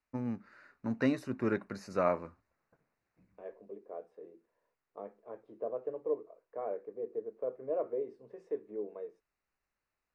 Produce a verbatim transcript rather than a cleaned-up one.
não, não tem estrutura que precisava. É complicado isso aí. Aqui tava tendo problema. Cara, quer ver? Teve, foi a primeira vez, não sei se você viu, mas